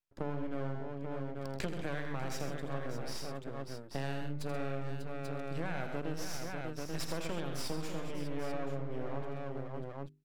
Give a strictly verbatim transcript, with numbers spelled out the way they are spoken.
you know, comparing myself to others, and uh, yeah, that is, especially on social media when we're on